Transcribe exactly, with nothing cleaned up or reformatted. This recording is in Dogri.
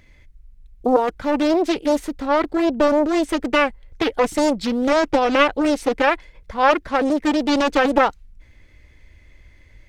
ओह् आखा दे न जे इस थाह्र कोई बम्ब होई सकदा ऐ ते असें जिन्ना तौला होई सकै थाह्र खाल्ली करी देना चाहिदा।